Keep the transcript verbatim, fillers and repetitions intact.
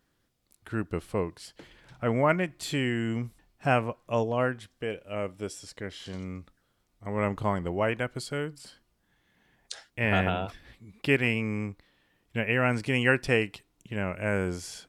group of folks. I wanted to have a large bit of this discussion on what I'm calling the white episodes, and uh-huh. getting, you know, Aaron's getting your take, you know, as